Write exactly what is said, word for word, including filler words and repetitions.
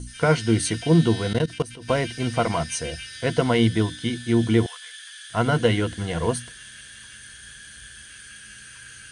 Каждую секунду в инет поступает информация. Это мои белки и углеводы. Она дает мне рост,